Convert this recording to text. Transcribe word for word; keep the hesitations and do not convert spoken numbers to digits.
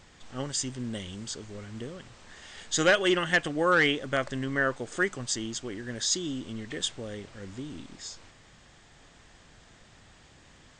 I want to see the names of what I'm doing. So that way you don't have to worry about the numerical frequencies. What you're going to see in your display are these.